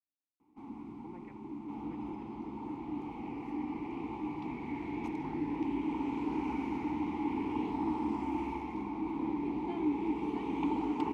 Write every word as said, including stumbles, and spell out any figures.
Como é que é?